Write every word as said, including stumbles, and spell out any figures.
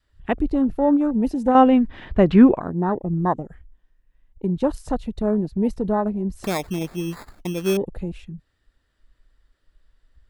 Happy to inform you, Missus Darling, that you are now a mother. In just such a tone as Mister Darling himself made you on the real occasion.